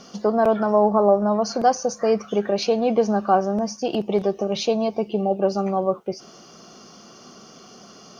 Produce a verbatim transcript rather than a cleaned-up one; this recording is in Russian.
Международного уголовного суда состоит в прекращении безнаказанности и предотвращении таким образом новых преступлений.